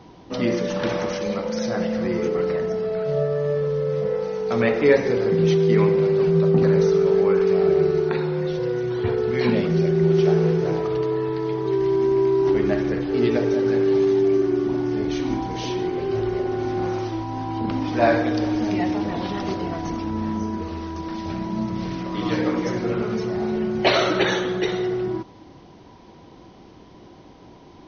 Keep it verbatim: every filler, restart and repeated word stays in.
Jézus Krisztusunknak szent vérbe, amely értetek is kiontatott a keresztbe oltárán, bűneitek bocsánatára, hogy nektek életetek és üdvösségetek, és lelketek